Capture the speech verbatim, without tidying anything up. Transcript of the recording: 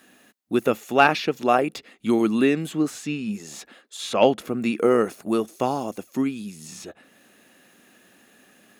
With a flash of light your limbs will seize, salt from the earth will thaw the freeze.